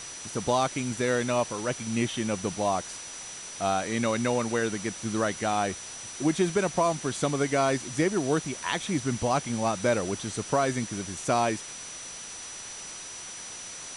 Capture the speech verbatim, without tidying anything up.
Just the blocking's there enough, or recognition of the blocks, uh, you know, and knowing where to get to the right guy, which has been a problem for some of the guys. Xavier Worthy actually has been blocking a lot better, which is surprising because of his size.